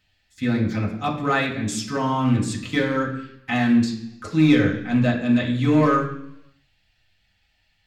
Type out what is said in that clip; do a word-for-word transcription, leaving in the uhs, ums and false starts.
feeling kind of upright and strong and secure and clear, and that and that your